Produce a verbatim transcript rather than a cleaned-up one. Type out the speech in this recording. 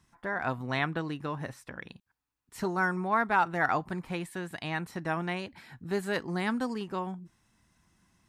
of Lambda Legal History. To learn more about their open cases and to donate, visit lambda legal